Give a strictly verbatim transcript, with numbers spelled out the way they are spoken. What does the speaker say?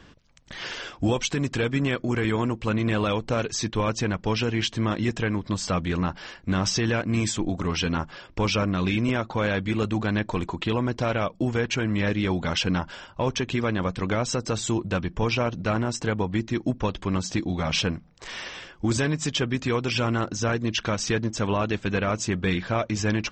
U opštini Trebinje u rejonu planine Leotar situacija na požarištima je trenutno stabilna. Naselja nisu ugrožena. Požarna linija, koja je bila duga nekoliko kilometara, u većoj mjeri je ugašena, a očekivanja vatrogasaca su da bi požar danas trebao biti u potpunosti ugašen. U Zenici će biti održana zajednička sjednica vlade Federacije B i H i Zeničkog